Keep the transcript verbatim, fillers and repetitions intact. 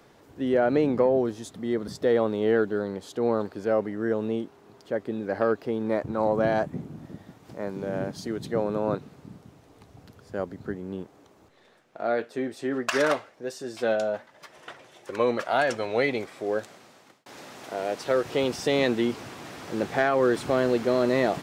The uh, main goal is just to be able to stay on the air during the storm, because that'll be real neat. Check into the hurricane net and all that, and uh, see what's going on. So that'll be pretty neat. Alright, tubes, here we go. This is uh, the moment I have been waiting for. Uh, it's Hurricane Sandy, and the power has finally gone out.